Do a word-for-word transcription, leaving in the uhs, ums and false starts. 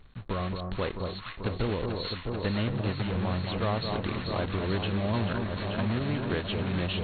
bronze plates, the billows, the name given the monstrosities by the original owner, a newly rich mission.